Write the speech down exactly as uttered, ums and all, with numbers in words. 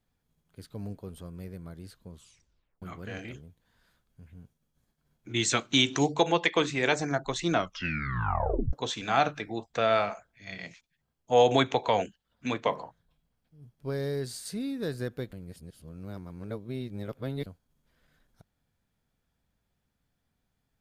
que es como un consomé de mariscos muy Ok. bueno también. Ujú. Listo. ¿Y tú cómo te consideras en la cocina? ¿Cocinar te gusta eh, o muy poco aún? Muy poco. Pues sí, desde pequeño. Una mamá no vi ni lo pequeño.